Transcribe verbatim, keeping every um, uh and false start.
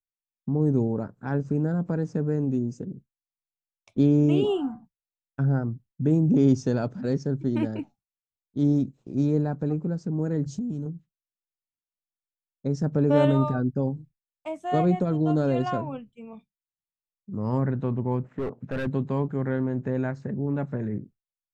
muy dura. Al final aparece Ben Diesel. Y, Sí. ajá, Vin Diesel aparece al final. Y, y en la película se muere el chino. Esa película me Pero encantó. esa ¿Tú has de visto Reto alguna Tokio de es la esas? última. No, Reto Tokio, Reto Tokio realmente es la segunda película.